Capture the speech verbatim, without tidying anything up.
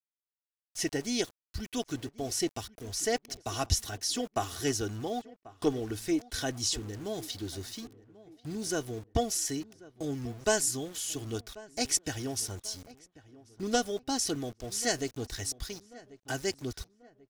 C'est-à-dire, plutôt que de penser par concept, par abstraction, par raisonnement, comme on le fait traditionnellement en philosophie, nous avons pensé en nous basant sur notre expérience intime. Nous n'avons pas seulement pensé avec notre esprit, avec notre